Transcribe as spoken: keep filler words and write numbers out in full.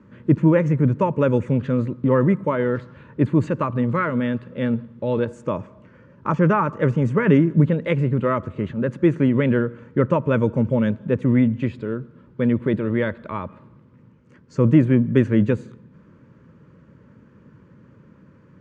It will execute the top-level functions your requires. It will set up the environment and all that stuff. After that, everything is ready. We can execute our application. That's basically render your top-level component that you register when you create a React app. So these will basically just